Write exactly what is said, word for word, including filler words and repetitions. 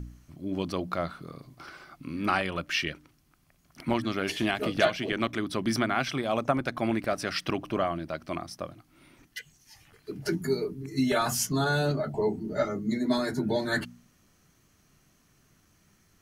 v úvodzovkách najlepšie. Možno, že ešte nejakých no, ďalších jednotlivcov by sme našli, ale tam je tá komunikácia štruktúrálne takto nastavená. Tak jasné, ako minimálne tu bol nejaký